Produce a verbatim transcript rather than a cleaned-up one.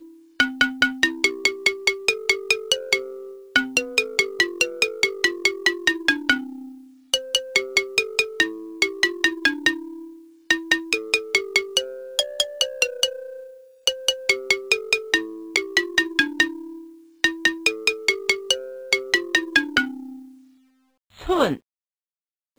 손,